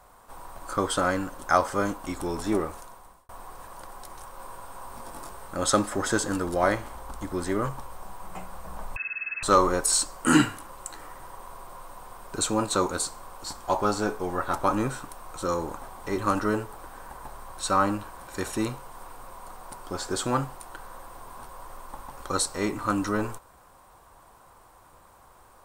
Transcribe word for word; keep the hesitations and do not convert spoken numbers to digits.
cosine alpha equals zero. Now some forces in the y equals zero. So it's this one, so it's opposite over hypotenuse. So eight hundred sine fifty plus this one plus eight hundred